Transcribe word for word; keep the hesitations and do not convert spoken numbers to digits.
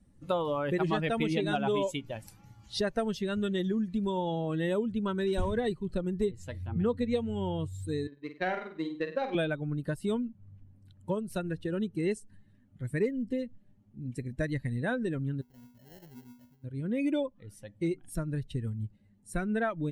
Todo, pero estamos ya estamos despidiendo llegando, las visitas. Ya estamos llegando en el último, en la última media hora y justamente no queríamos eh, dejar de intentar la de la comunicación con Sandra Scheroni, que es referente, secretaria general de la Unión de de Río Negro. Eh, Sandra Scheroni. Sandra, buen